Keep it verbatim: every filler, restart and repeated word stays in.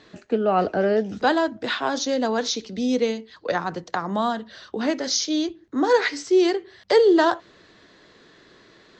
كله على الأرض. بلد بحاجة لورشة كبيرة وإعادة أعمار، وهذا الشيء ما رح يصير إلا